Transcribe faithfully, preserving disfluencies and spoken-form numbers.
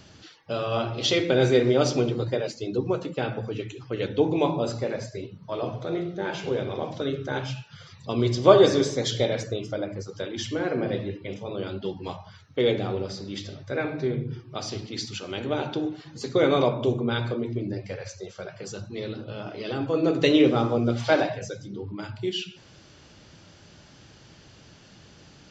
És éppen ezért mi azt mondjuk a keresztény dogmatikában, hogy a dogma az keresztény alaptanítás, olyan alaptanítás, amit vagy az összes keresztény felekezet elismer, mert egyébként van olyan dogma, például az, hogy Isten a teremtő, az, hogy Krisztus a megváltó. Ezek olyan alapdogmák, amik minden keresztény felekezetnél jelen vannak, de nyilván vannak felekezeti dogmák is,